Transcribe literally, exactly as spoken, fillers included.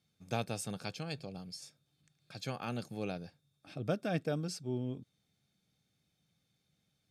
Datasini qachon ayta olamiz? Qachon aniq bo'ladi? Albatta aytamiz. Bu